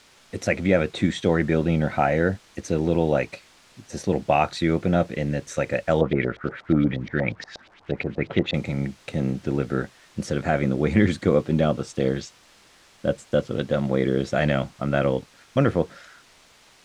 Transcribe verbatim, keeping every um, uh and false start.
it's like if you have a two-story building or higher, it's a little like it's this little box you open up, and it's like an elevator for food and drinks. The, the kitchen can can deliver instead of having the waiters go up and down the stairs. That's that's what a dumb waiter is. I know, I'm that old. Wonderful.